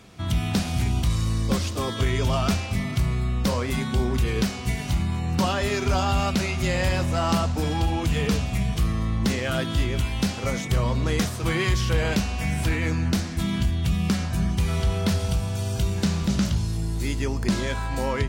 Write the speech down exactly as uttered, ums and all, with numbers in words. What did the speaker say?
То, что было, то и будет. Твои раны не забудет ни один рожденный свыше сын. Видел гнев мой